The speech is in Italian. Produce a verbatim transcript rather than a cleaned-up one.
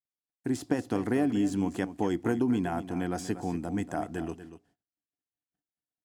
rispetto al realismo che ha poi predominato nella seconda metà dell'Ottocento.